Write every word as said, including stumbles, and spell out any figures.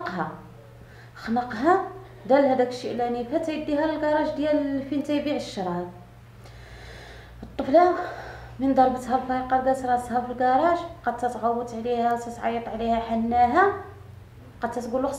خنقها خنقها دار لها داكشي العنيف تيديها للكراج ديال فين تيبيع الشراب. الطفله من ضربتها الفايقه لقات راسها في الكراج، بقات تتغوت عليها وتتعيط عليها، حناها بقات تقول له